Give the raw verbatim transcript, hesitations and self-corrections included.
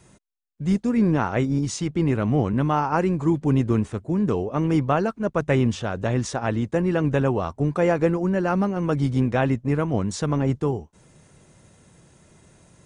Dito rin nga ay iisipin ni Ramon na maaaring grupo ni Don Facundo ang may balak na patayin siya dahil sa alitan nilang dalawa kung kaya ganoon na lamang ang magiging galit ni Ramon sa mga ito.